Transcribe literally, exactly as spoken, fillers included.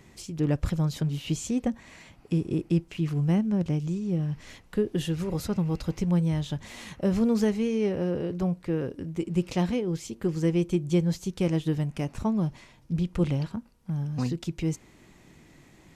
de la prévention du suicide. Et, et, et puis vous-même, Lali, euh, que je vous reçois dans votre témoignage. Euh, vous nous avez euh, donc euh, d- déclaré aussi que vous avez été diagnostiqué à l'âge de vingt-quatre ans euh, bipolaire, euh, oui. ce qui peut être